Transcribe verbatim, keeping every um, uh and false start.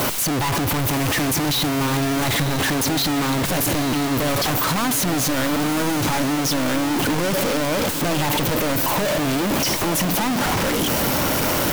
some back and forth on a transmission line, an electrical transmission line that's been being built across Missouri, the northern part of Missouri. With it, they have to put their equipment on some farm property.